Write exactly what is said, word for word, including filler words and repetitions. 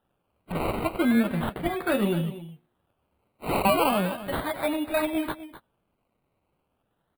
Gucke mir das Tempel. Oh, das hat einen kleinen